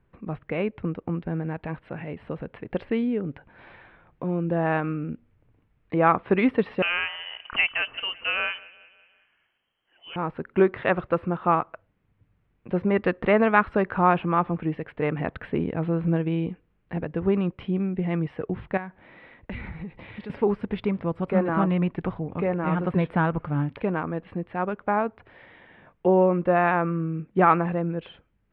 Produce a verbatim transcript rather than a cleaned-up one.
was geht und, und wenn man dann denkt, so, hey, so soll es wieder sein und, und ähm, ja, für uns ist es ja also Glück, einfach, dass man kann, dass wir den Trainerwechsel hatten, war am Anfang für uns extrem hart gewesen. Also, dass wir wie, eben, das Winning Team, wir haben müssen aufgeben. Ist das von außen bestimmt worden? Genau. Das habe ich nicht mitbekommen. Genau, wir haben das, das nicht selber gewählt. Genau, wir haben das nicht selber gewählt. Und ähm, ja, dann haben wir